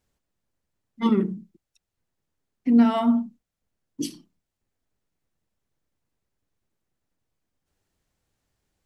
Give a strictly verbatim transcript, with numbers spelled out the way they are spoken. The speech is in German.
Hm, genau. Ich